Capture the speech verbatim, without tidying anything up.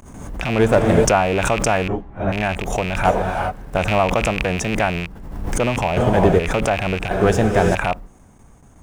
ทางบริษัทเห็นใจและเข้าใจลูกพนักงานทุกคนนะครับแต่ทางเราก็จำเป็นเช่นกันก็ต้องขอให้คุณอดิเรกเข้าใจทางบริษัทด้วยเช่นกันนะครับ